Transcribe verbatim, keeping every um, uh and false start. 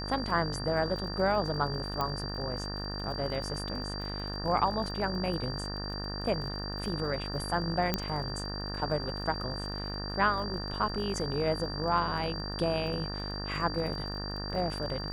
Sometimes there are little girls among the throngs of boys, are they their sisters, who are almost young maidens, thin, feverish, with sunburnt hands, covered with freckles, crowned with poppies and ears of rye, gay, haggard, barefooted,